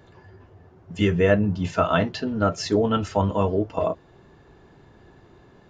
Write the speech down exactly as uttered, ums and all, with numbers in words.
Wir werden die Vereinten Nationen von Europa.